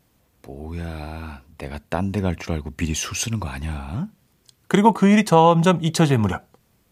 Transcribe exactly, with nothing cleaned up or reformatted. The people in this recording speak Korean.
뭐야, 내가 딴 데 갈 줄 알고 미리 수 쓰는 거 아니야? 그리고 그 일이 점점 잊혀질 무렵